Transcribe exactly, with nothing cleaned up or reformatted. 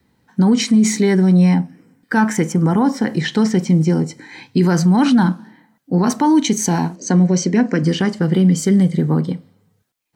научные исследования, как с этим бороться и что с этим делать. И, возможно, у вас получится самого себя поддержать во время сильной тревоги.